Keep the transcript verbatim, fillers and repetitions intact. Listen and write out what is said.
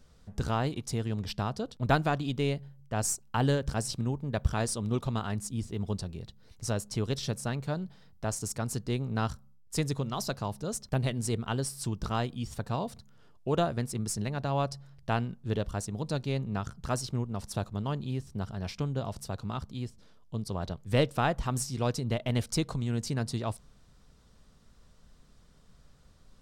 drei Ethereum gestartet und dann war die Idee, dass alle dreißig Minuten der Preis um null Komma eins E T H eben runtergeht. Das heißt, theoretisch hätte es sein können, dass das ganze Ding nach zehn Sekunden ausverkauft ist, dann hätten sie eben alles zu drei E T H verkauft. Oder wenn es eben ein bisschen länger dauert, dann würde der Preis eben runtergehen, nach dreißig Minuten auf zwei Komma neun E T H, nach einer Stunde auf zwei Komma acht E T H und so weiter. Weltweit haben sich die Leute in der N F T-Community natürlich auf